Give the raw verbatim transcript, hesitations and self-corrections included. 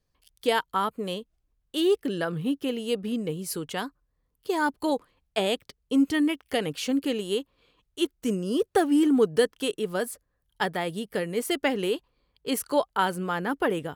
کیا آپ نے ایک لمحے کے لیے بھی نہیں سوچا کہ آپ کو ایکٹ انٹرنیٹ کنکشن کے لیے اتنی طویل مدت کے عوض ادائیگی کرنے سے پہلے اس کو آزمانا پڑے گا؟